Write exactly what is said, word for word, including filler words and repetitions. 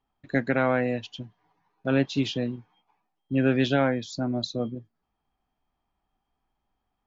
Muzyka grała jeszcze, ale ciszej, nie dowierzała już sama sobie.